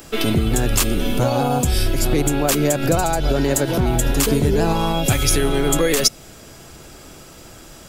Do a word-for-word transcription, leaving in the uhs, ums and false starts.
Can do nothing, bro. Explaining what you have got, don't ever dream to give it up. I can still remember yes.